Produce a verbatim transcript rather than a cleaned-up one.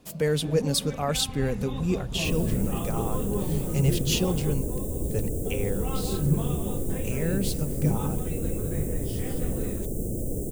bears witness with our spirit that we are children of God. And if children, then heirs. Heirs of God.